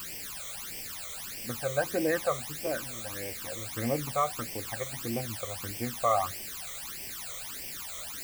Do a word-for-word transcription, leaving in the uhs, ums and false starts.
بس الناس اللي هي كانت بتسرق ال- الانستجرامات بتاعتك والحاجات دي كلها، انت ما كانش ينفع